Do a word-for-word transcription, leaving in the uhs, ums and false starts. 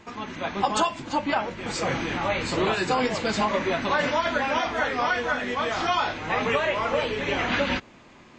Up top, top, yeah. Sorry. Sorry. Don't get the first half. Library, library, library, one shot.